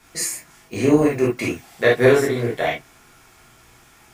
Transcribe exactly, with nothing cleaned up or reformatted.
u into t, that velocity into time.